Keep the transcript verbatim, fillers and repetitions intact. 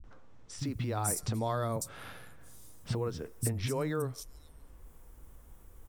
C P I tomorrow. So what is it? Enjoy your